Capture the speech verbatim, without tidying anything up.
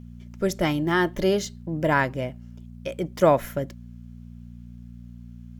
Depois tem na A três Braga, Trofa.